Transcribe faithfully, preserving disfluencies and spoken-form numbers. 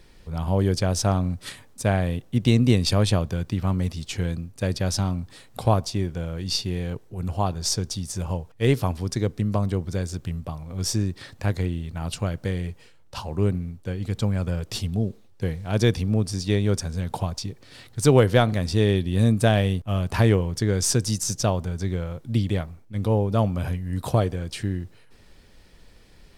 然后又加上在一点点小小的地方媒体圈，再加上跨界的一些文化的设计之后，诶，仿佛这个冰棒就不再是冰棒了，而是它可以拿出来被讨论的一个重要的题目。对，而这个题目之间又产生了跨界。可是我也非常感谢李先生在呃，他有这个设计制造的这个力量，能够让我们很愉快的去